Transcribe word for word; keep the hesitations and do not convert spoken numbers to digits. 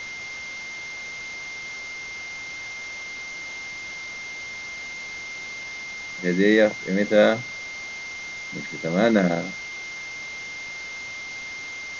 هدية في قيمتها مش في ثمنها.